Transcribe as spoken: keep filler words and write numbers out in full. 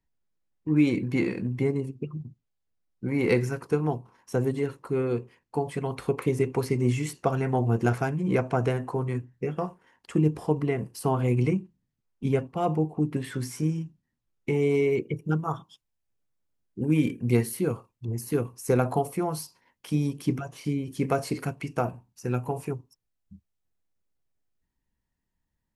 Oui, bien, bien évidemment. Oui, exactement. Ça veut dire que quand une entreprise est possédée juste par les membres de la famille, il n'y a pas d'inconnus, et cetera. Tous les problèmes sont réglés. Il n'y a pas beaucoup de soucis et, et ça marche. Oui, bien sûr, bien sûr. C'est la confiance qui, qui bâtit, qui bâtit le capital. C'est la confiance.